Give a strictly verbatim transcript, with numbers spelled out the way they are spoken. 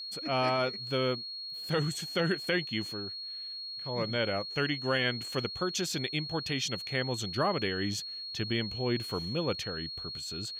Uh, the th- th- thank you for calling that out. thirty grand for the purchase and importation of camels and dromedaries to be employed for military purposes.